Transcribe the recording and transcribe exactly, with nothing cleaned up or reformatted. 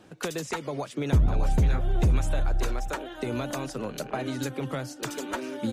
I couldn't say, but watch me now, now watch me now. Doing my step, I do my step, doing my dance, and all the baddies looking pressed.